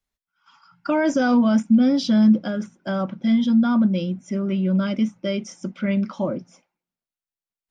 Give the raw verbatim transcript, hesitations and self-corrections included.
Garza was mentioned as a potential nominee to the United States Supreme Court.